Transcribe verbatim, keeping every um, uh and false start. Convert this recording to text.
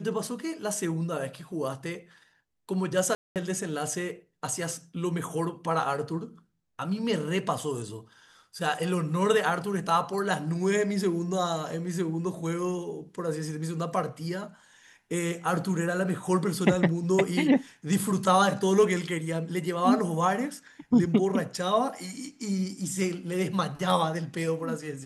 ¿Te pasó que la segunda vez que jugaste, como ya sabías el desenlace, hacías lo mejor para Arthur? A mí me repasó eso. O sea, el honor de Arthur estaba por las nubes en mi segunda, en mi segundo juego, por así decirlo, en mi segunda partida. Eh, Arthur era la mejor persona del mundo y disfrutaba de todo lo que él quería. Le llevaba a los bares, le emborrachaba y, y- y se le desmayaba del pedo, por así decirlo.